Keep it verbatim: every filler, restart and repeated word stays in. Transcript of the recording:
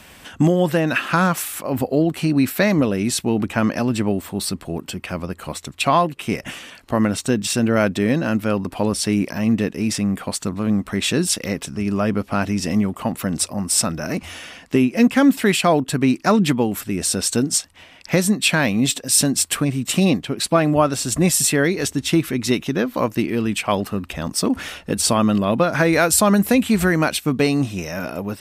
More than half of all Kiwi families will become eligible for support to cover the cost of childcare. Prime Minister Jacinda Ardern unveiled the policy aimed at easing cost of living pressures at the Labour Party's annual conference on Sunday. The income threshold to be eligible for the assistance hasn't changed since twenty ten. To explain why this is necessary is the Chief Executive of the Early Childhood Council. It's Simon Lauber. Hey, uh, Simon, thank you very much for being here with